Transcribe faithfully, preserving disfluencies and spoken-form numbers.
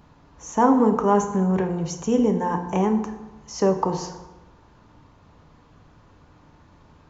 Самые классные уровни в стиле на and Circus.